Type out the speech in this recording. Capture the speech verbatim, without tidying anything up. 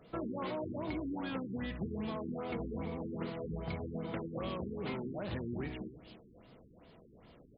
will be tomorrow.